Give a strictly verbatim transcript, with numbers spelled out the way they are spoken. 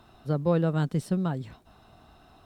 Az a baj, Lavánti, hogy megy.